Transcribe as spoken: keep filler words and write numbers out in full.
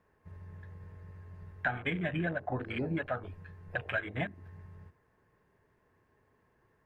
També hi havia l'acordió diatònic, el clarinet.